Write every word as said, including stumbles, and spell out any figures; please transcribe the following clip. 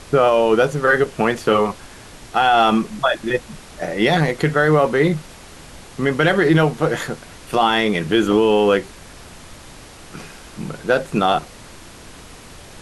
So that's a very good point. So, um, but it, uh, yeah, it could very well be. I mean, but every you know, but flying, invisible, like that's not